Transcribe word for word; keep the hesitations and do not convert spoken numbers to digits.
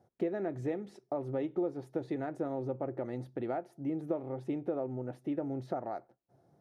Queden exempts els vehicles estacionats en els aparcaments privats dins del recinte del monestir de Montserrat.